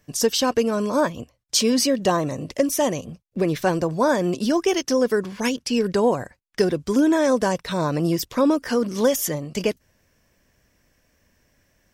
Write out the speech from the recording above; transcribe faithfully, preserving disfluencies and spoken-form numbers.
of shopping online. Choose your diamond and setting. When you find the one, you'll get it delivered right to your door. Go to Blue Nile dot com and use promo code LISTEN to get...